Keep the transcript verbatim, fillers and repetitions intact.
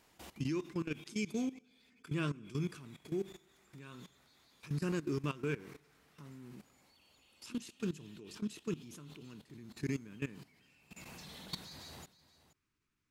이어폰을 끼고 그냥 눈 감고 그냥 잔잔한 음악을 한 삼십 분 정도, 삼십 분 이상 동안 들으면은